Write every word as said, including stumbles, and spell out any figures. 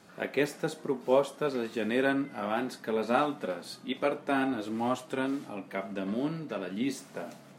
Aquestes propostes es generen abans que les altres i per tant es mostren al capdamunt de la llista.